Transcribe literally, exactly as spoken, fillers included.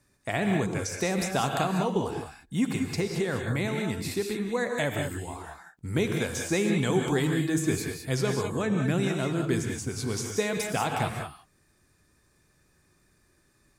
And with the Stamps dot com mobile app, you can take care of mailing and shipping wherever you are. Make the same no-brainer decision as over one million other businesses with Stamps dot com.